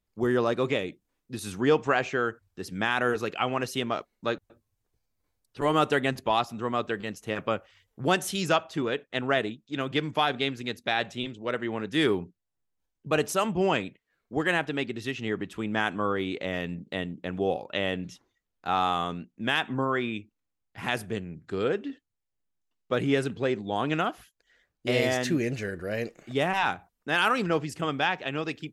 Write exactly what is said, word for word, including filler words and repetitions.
where you're like, okay, this is real pressure. This matters. Like, I want to see him up, like throw him out there against Boston, throw him out there against Tampa. Once he's up to it and ready, you know, give him five games against bad teams, whatever you want to do. But at some point, we're going to have to make a decision here between Matt Murray and, and, and Woll. And um, Matt Murray has been good, but he hasn't played long enough. Yeah, and, he's too injured, right? Yeah. And I don't even know if he's coming back. I know they keep